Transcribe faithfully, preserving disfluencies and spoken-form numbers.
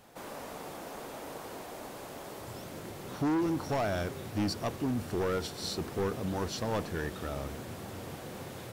Cool and quiet, these upland forests support a more solitary crowd.